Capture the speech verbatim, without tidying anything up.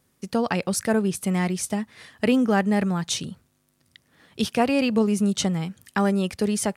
Citol aj Oscarový scenárista Ring Lardner mladší. Ich kariéry boli zničené, ale niektorí sa